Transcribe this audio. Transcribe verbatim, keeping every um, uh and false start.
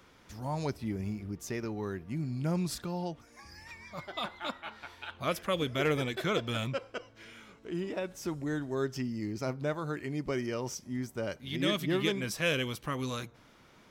what's wrong with you? And he would say the word, you numbskull. Well, that's probably better than it could have been. He had some weird words he used. I've never heard anybody else use that. You know, you, if you could get been... in his head, it was probably like,